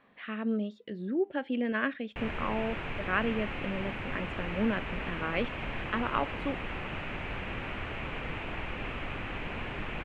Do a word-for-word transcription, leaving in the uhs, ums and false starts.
haben mich super viele Nachrichten auch gerade jetzt in den letzten ein, zwei Monaten erreicht, aber auch zu